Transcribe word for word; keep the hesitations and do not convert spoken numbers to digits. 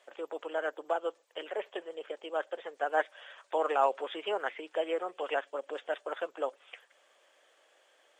El Partido Popular ha tumbado el resto de iniciativas presentadas por la oposición. Así cayeron pues las propuestas, por ejemplo,